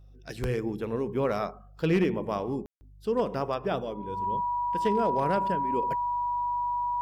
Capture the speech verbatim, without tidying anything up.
အရွယ်ကိုကျွန်တော်တို့ပြောတာကလေးတွေမပါဘူးဆိုတော့ဒါပါပြသွားပြီလေဆိုတော့တစ်ချိန်ကဝါဒဖြန့်ပြီးတော့